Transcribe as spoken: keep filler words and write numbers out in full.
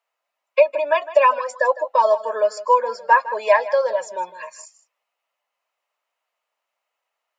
El primer tramo está ocupado por los coros bajo y alto de las monjas.